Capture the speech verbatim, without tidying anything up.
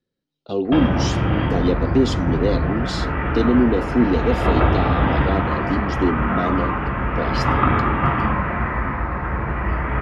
Alguns tallapapers moderns tenen una fulla d'afaitar amagada dins d'un mànec plàstic.